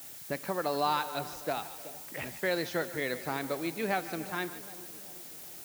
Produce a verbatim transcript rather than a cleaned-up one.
that covered a lot of stuff in a fairly short period of time, but we do have some time